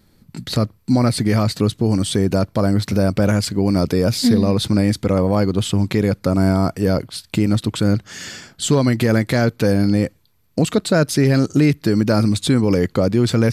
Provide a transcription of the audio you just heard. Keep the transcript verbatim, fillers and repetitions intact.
sä oot monessakin haastattelussa puhunut siitä, että paljonko sitä teidän perheessä kuunneltiin ja mm. sillä on ollut semmoinen inspiroiva vaikutus suhun kirjoittajana ja, ja kiinnostukseen suomen kielen käyttäjänä, niin uskotko sä, että siihen liittyy mitään semmoista symboliikkaa, että Juice